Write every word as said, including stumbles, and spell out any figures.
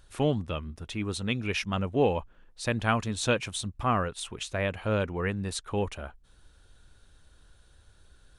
informed them that he was an English man-of-war sent out in search of some pirates which they had heard were in this quarter.